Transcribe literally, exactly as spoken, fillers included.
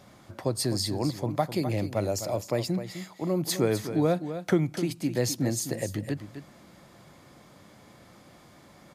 Prozession vom Buckingham Palast aufbrechen und um zwölf Uhr pünktlich die Westminster Abbey